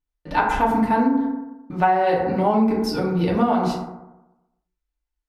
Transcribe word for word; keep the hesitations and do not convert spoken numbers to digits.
abschaffen kann, weil Normen gibt es irgendwie immer und ich